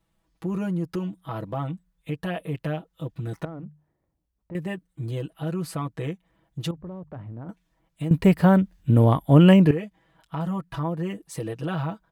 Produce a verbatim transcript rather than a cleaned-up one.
ᱯᱩᱨᱟᱹ ᱧᱩᱛᱩᱢ ᱟᱨᱵᱟᱝ ᱮᱴᱟᱜ ᱮᱴᱟᱜ ᱟᱹᱯᱱᱟᱹᱛᱟᱱ ᱛᱮᱛᱮᱫ ᱧᱮᱞ ᱟᱹᱨᱩ ᱥᱟᱣᱛᱮ ᱡᱚᱯᱲᱟᱣ ᱛᱟᱦᱮᱱᱟ, ᱮᱱᱛᱮᱠᱷᱟᱱ ᱱᱚᱣᱟ ᱚᱱᱞᱟᱭᱤᱱ ᱨᱮ ᱟᱨᱦᱚᱸ ᱴᱷᱟᱣ ᱨᱮ ᱥᱮᱞᱮᱫ ᱞᱟᱦᱟ